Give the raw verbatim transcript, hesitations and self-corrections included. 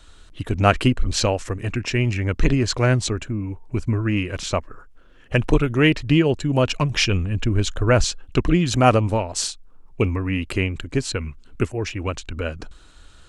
He could not keep himself from interchanging a piteous glance or two with Marie at supper, and put a great deal too much unction into his caress to please Madame Voss, when Marie came to kiss him before she went to bed.